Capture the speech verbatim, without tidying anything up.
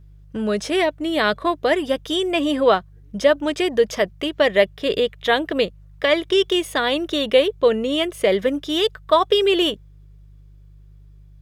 मुझे अपनी आँखों पर यकीन नहीं हुआ जब मुझे दुछत्ती पर रखे एक ट्रंक में कल्कि की साइन की गई पोन्नियिन सेल्वन की एक कॉपी मिली।